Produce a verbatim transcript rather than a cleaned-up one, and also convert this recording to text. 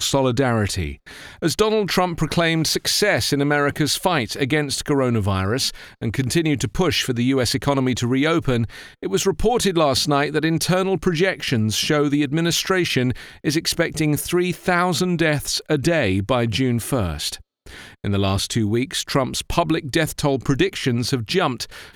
solidarity. As Donald Trump proclaimed success in America's fight against coronavirus and continued to push for the U S economy to reopen, it was reported last night that internal projections show the administration is expecting three thousand deaths a day by June first. In the last two weeks, Trump's public death toll predictions have jumped